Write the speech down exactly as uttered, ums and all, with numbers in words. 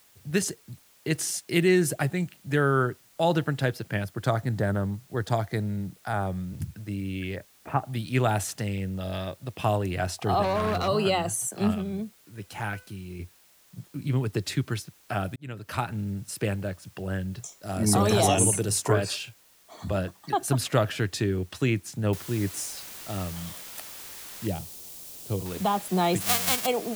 this, it's, it is, I think there are all different types of pants. We're talking denim. We're talking um, the the elastane, the the polyester. Oh, oh yes. Um, mm-hmm. The khaki, even with the two percent, uh, you know, the cotton spandex blend. Uh, so oh, it has yes. a little bit of stretch, of but some structure too. Pleats, no pleats. Um, yeah. Totally. That's nice. And, and, and